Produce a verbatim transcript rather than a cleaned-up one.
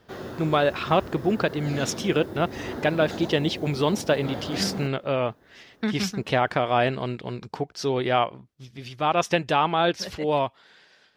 nun mal hart gebunkert im Minas Tirith, ne? Gandalf geht ja nicht umsonst da in die tiefsten, äh, tiefsten Kerker rein und, und guckt so, ja, wie, wie war das denn damals vor